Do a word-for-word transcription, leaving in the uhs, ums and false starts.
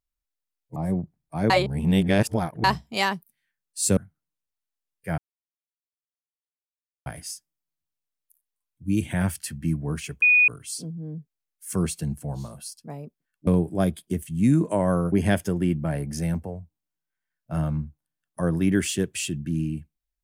I I really guess what. Yeah, yeah. So, guys, we have to be worshipers mm-hmm. first and foremost. Right. So, like, if you are, we have to lead by example. Um, our leadership should be